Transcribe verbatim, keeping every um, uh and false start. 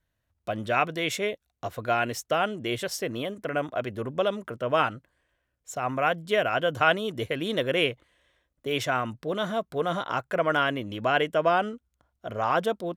पञ्जाबदेशे अफगानिस्तान्देशस्य नियन्त्रणम् अपि दुर्बलं कृतवान्, साम्राज्यराजधानी देहलीनगरे तेषां पुनः पुनः आक्रमणानि निवारितवान् राजपूत